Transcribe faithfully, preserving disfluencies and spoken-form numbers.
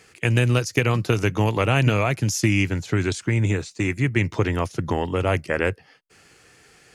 And then let's get on to the gauntlet. I know I can see even through the screen here, Steve, you've been putting off the gauntlet. I get it.